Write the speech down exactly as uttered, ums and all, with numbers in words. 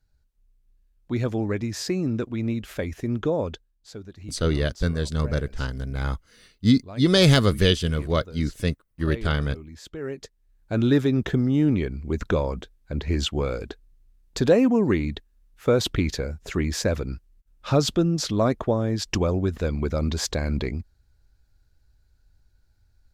We have already seen that we need faith in God, so that He. So yeah, then there's no better time than now. You you may have a vision of what you think your retirement. Holy Spirit, and live in communion with God and His Word. Today we'll read First Peter three seven. Husbands likewise dwell with them with understanding,